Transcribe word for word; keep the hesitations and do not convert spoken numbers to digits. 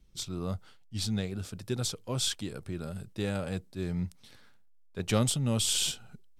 leder i senatet, for det, det der så også sker, Peter, det er, at øh, da Johnson også